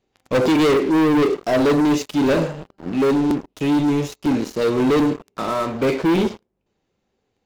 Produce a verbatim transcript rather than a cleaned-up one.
Okay, okay, wait, wait, wait. I learn new skill ah. Learn three new skills. I will learn uh, bakery,